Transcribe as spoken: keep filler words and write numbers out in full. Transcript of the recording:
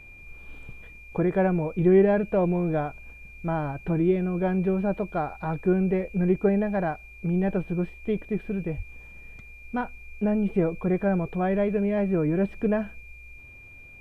これからもいろいろあると思うが、まあ取り柄の頑丈さとか悪運で乗り越えながらみんなと過ごしていくとするで、まあ何にせよこれからもトワイライトミラージュをよろしくな。